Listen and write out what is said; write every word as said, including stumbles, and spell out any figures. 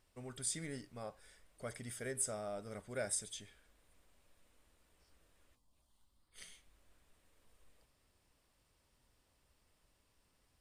Sono molto simili, ma qualche differenza dovrà pure esserci.